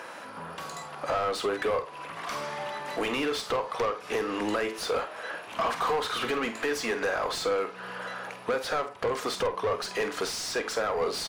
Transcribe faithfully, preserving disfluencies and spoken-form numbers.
Uh, so we've got, we need a stock clerk in later, of course, because we're going to be busier now, so let's have both the stock clerks in for six hours.